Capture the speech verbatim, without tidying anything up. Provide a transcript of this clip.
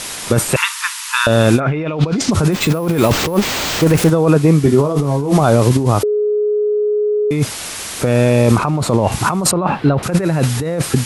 بس آه لا، هي لو باريس ما خدتش دوري الابطال كده كده ولا ديمبلي ولا دوناروما هياخدوها. ايه في محمد صلاح محمد صلاح لو خد الهداف